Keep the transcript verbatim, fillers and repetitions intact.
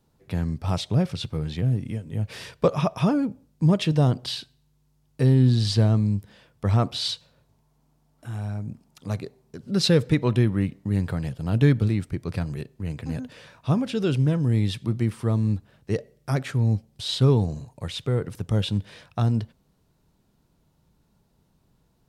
um, past life, I suppose. Yeah, yeah, yeah. But h- how much of that is um, perhaps um, like, let's say if people do re- reincarnate, and I do believe people can re- reincarnate, mm-hmm. how much of those memories would be from the actual soul or spirit of the person, and